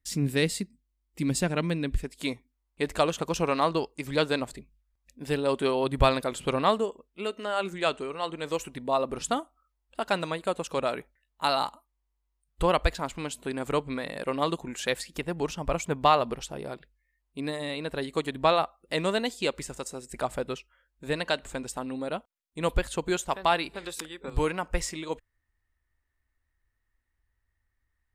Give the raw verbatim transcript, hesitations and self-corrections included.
συνδέσει τη μεσαία γραμμή με την επιθετική. Γιατί καλώς ή κακώς ο Ρονάλντο η δουλειά του δεν είναι αυτή. Δεν λέω ότι ο Ντιμπάλα είναι καλύτερος από τον Ρονάλντο, λέω ότι είναι άλλη δουλειά του. Ο Ρονάλντο είναι δώσει του την μπάλα μπροστά, θα κάνει τα μαγικά του σκοράρει. Αλλά τώρα παίξαν, ας πούμε, στην Ευρώπη με Ρονάλντο Κουλουσεύσκι και δεν μπορούσαν να περάσουν μπάλα μπροστά οι άλλοι. Είναι, είναι τραγικό και ο Ντιμπάλα, ενώ δεν έχει απίστευτα στατιστικά φέτος, δεν είναι κάτι που φαίνεται στα νούμερα. Είναι ο παίκτης ο οποίος θα πάρει. Μπορεί να πέσει λίγο